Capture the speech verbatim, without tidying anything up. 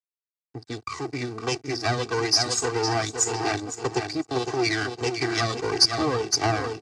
You, you make these allegories to sort of right, and but the people who you're making the allegories towards are